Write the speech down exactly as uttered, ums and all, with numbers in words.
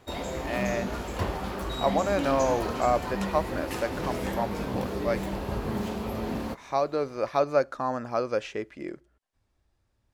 and I want to know uh, the toughness that comes from sports. Like, how does how does that come and how does that shape you?